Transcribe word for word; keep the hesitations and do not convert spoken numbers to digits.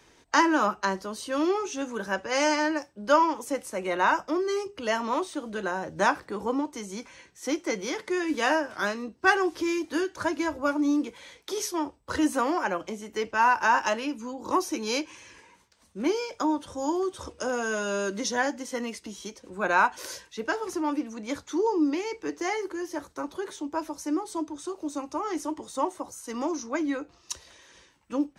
Alors, attention, je vous le rappelle, dans cette saga-là, on est clairement sur de la dark romantasy, c'est-à-dire qu'il y a un palanquet de trigger warning qui sont présents, alors n'hésitez pas à aller vous renseigner. Mais entre autres, euh, déjà des scènes explicites, voilà. J'ai pas forcément envie de vous dire tout, mais peut-être que certains trucs sont pas forcément cent pour cent consentants et cent pour cent forcément joyeux. Donc